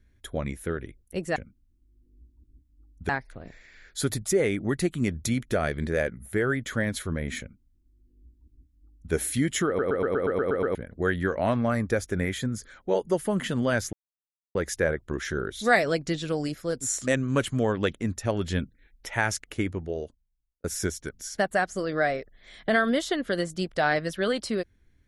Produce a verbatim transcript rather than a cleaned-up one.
twenty thirty. Exactly. Exactly. So today, we're taking a deep dive into that very transformation. The future of where your online destinations, well, they'll function less like static brochures. Right, like digital leaflets. And much more like intelligent, task-capable assistants. That's absolutely right. And our mission for this deep dive is really to